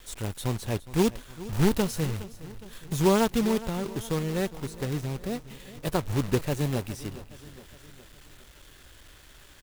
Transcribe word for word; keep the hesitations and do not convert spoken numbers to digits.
Construction ছাইটটোত ভূত আছে। যোৱা ৰাতি মই তাৰ ওচৰেৰে খোজকাঢ়ি যাওঁতে এটা ভূত দেখা যেন লাগিছিল।